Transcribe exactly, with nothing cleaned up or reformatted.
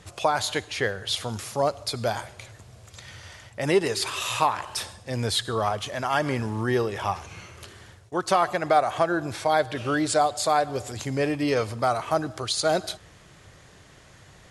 plastic chairs from front to back. And it is hot in this garage, and I mean really hot. We're talking about one hundred five degrees outside with the humidity of about one hundred percent.